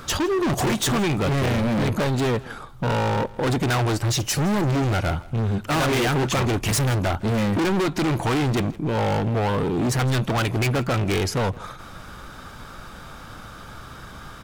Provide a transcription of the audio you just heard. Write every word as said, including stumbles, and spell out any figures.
처음인 거의 처음인 것 같아요. 네, 네. 그러니까 이제 어, 어저께 나온 것에서 다시 중요한 이웃 나라, 음. 그 다음에 아, 양국 그렇죠. 관계를 개선한다. 네. 이런 것들은 거의 이제 뭐, 뭐, 이, 삼 년 동안의 그 냉각 관계에서